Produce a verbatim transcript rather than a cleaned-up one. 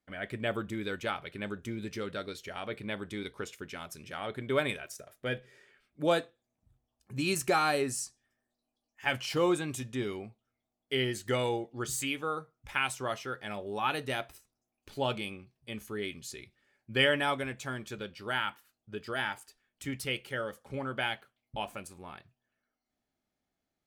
I mean, I could never do their job. I could never do the Joe Douglas job. I could never do the Christopher Johnson job. I couldn't do any of that stuff. But what these guys have chosen to do is go receiver, pass rusher, and a lot of depth plugging in free agency. They're now going to turn to the draft, the draft to take care of cornerback, offensive line.